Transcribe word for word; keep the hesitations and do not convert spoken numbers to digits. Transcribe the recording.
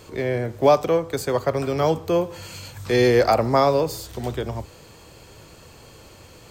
eh, cuatro que se bajaron de un auto, eh, armados, como que nos...